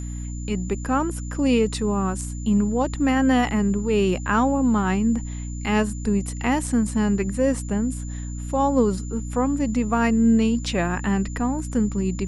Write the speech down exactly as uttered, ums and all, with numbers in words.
it becomes clear to us in what manner and way our mind, as to its essence and existence, follows from the divine nature and constantly